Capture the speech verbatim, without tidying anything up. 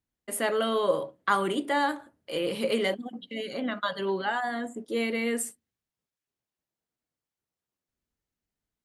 Hacerlo ahorita, eh, en la noche, en la madrugada, si quieres.